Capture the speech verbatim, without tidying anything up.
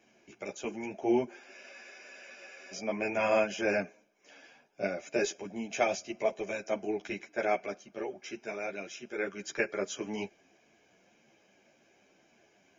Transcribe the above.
pracovníků. Znamená, že v té spodní části platové tabulky, která platí pro učitele a další pedagogické pracovníky,